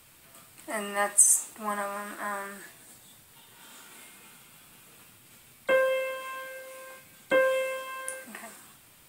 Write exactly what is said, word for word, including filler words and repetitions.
And that's one of them. Um,